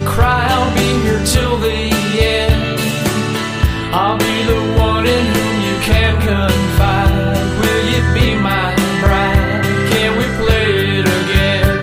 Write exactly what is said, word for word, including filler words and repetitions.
Cry, I'll be here till the end. I'll be the one in whom you can confide. Will you be my bride? Can we play it again?